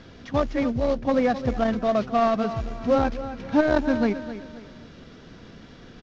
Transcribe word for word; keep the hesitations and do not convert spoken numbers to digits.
Totri wool polyester blend balaclavas work perfectly